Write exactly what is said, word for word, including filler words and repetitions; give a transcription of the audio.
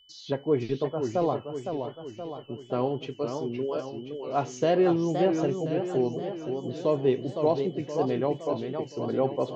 já cogitam cancelar. Então, tipo assim, não é, a série, eles não vê a série como um todo. Só vê, o próximo tem que ser melhor, o próximo tem que ser melhor, o próximo